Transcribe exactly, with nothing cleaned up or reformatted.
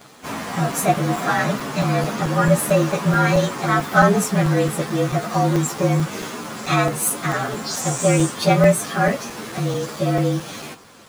um, seventy-five, and I want to say that my uh, fondest memories of you have always been as um, a very generous heart, a very